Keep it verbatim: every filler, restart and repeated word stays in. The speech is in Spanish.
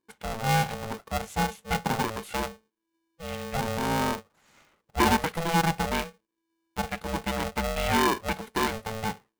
estaba en recursos de programación. Pero después cuando lo retomé, porque como que no entendía, me costaba entender